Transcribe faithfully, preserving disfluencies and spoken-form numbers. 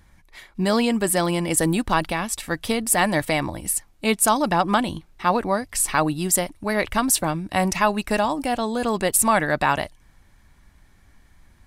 Million Bazillion is a new podcast for kids and their families. It's all about money, how it works, how we use it, where it comes from, and how we could all get a little bit smarter about it.